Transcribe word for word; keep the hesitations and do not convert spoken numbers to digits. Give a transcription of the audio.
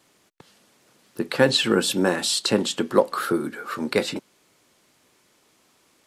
The cancerous mass tends to block food from getting